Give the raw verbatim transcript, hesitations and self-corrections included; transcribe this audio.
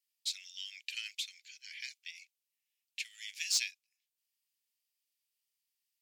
in a long time, so I'm kind of happy to revisit